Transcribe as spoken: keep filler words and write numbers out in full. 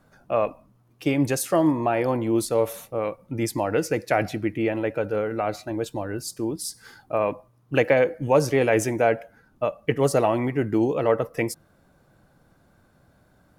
uh, came just from my own use of uh, these models like ChatGPT and like other large language models tools. Uh, like I was realizing that uh, it was allowing me to do a lot of things